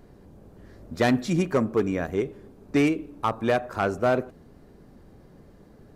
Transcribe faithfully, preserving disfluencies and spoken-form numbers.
ज्यांची ही कंपनी आहे ते आपल्या खासदार